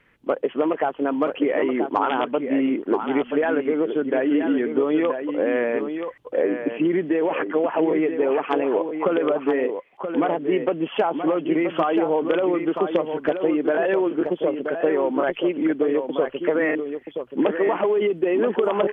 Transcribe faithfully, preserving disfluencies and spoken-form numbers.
isla markaasna markii ay macnaha badii jirifyaal laga soo daayay iyo doonyo siiride waxa ka waxa weeye waxaan koleba de mar hadii badii shaas loo jirifaayo oo balawada ku soo fakatay balaayo walba ku soo fakatay oo maraakiib iyo doonyo ku soo fakadeen marka waxa weeye de idinkuna mar